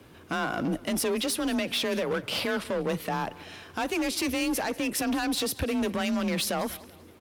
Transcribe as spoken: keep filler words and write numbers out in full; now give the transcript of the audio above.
Um, and so we just want to make sure that we're careful with that. I think there's two things. I think sometimes just putting the blame on yourself